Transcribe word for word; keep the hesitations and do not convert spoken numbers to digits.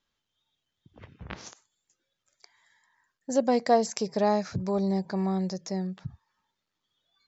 забайкальский край футбольная команда темп